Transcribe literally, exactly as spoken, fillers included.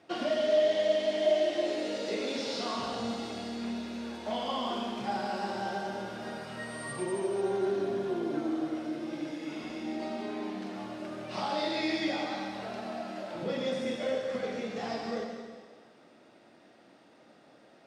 When you see earthquake in that